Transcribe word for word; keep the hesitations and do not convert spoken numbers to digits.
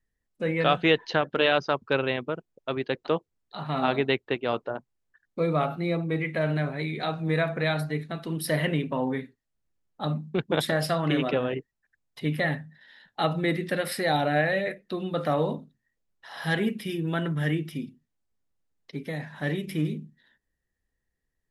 सही है ना। काफी अच्छा प्रयास आप कर रहे हैं, पर अभी तक तो आगे हाँ। देखते क्या होता है। कोई बात नहीं, अब मेरी टर्न है भाई, अब मेरा प्रयास देखना, तुम सह नहीं पाओगे। अब कुछ ऐसा होने ठीक है वाला है। भाई। ठीक है। अब मेरी तरफ से आ रहा है, तुम बताओ। हरी थी मन भरी थी। ठीक है, हरी थी